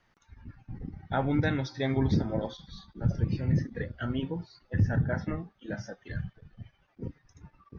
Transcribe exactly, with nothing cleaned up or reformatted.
Abundan los triángulos amorosos, las traiciones entre amigos, el sarcasmo y la sátira.